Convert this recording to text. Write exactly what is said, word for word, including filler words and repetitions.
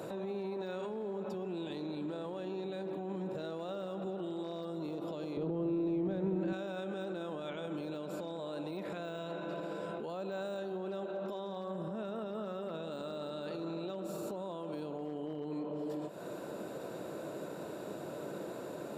الذين أوتوا العلم ويلكم ثواب الله خير لمن آمن وعمل صالحا ولا يلقاها إلا الصابرون.